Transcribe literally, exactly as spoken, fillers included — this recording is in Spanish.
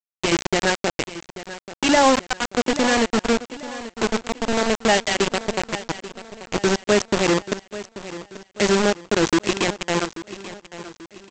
Y la otra más profesional, nosotros tenemos una mezcla de áreas más profesionales. Entonces puedes coger un, esos módulos y